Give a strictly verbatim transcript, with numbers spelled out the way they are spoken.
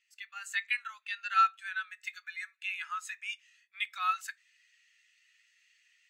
इसके बाद second row के अंदर आप जो है ना मिथिक बेरिलियम के यहाँ से भी निकाल सकते